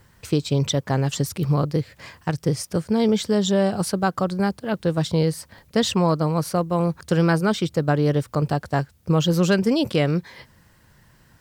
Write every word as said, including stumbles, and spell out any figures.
kwiecień czeka na wszystkich młodych artystów. No i myślę, że osoba koordynatora, która właśnie jest też młodą osobą, który ma znosić te bariery w kontaktach, może z urzędnikiem,